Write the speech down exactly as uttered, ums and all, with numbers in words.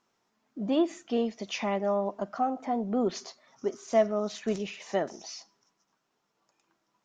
This gave the channel a content boost with several Swedish films.